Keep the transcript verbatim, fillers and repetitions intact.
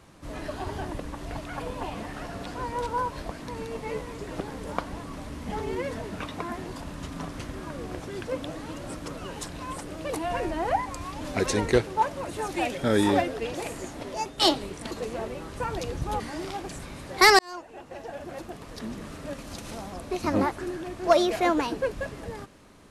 Hi Tinker. How are you? Hello. Let's have a look. What are you filming?